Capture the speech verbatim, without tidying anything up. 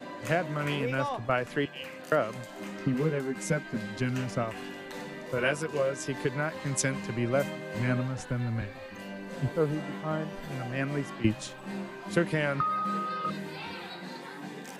had money enough to buy three grub, he would have accepted the generous offer. But as it was, he could not consent to be less magnanimous than the man. And so he declined in a manly speech, shook hands,